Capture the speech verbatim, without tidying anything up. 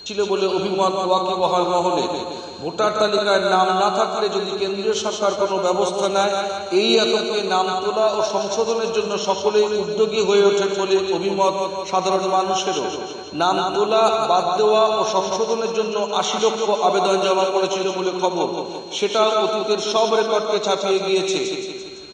ছিল বলে অভিমত ওয়াকিবহাল না হলে ভোটার তালিকায় নাম না থাকলে যদি কেন্দ্রীয় সরকার কোনো ব্যবস্থা নেয় এই এককে নাম তোলা ও সংশোধনের জন্য সকলেই উদ্যোগী হয়ে ওঠে বলে অভিমত সাধারণ মানুষেরও। নাম তোলা, বাদ দেওয়া ও সংশোধনের জন্য আশি লক্ষ আবেদন জমা করেছিল বলে খবর, সেটা অতীতের সব রেকর্ডকে ছাপিয়ে গিয়েছে।